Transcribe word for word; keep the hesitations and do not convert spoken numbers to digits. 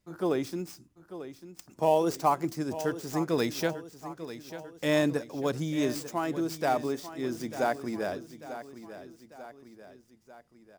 Galatians, Galatians. Paul is talking to the churches in Galatia, and what he is trying to establish is exactly that. Exactly that. Exactly that. Exactly that.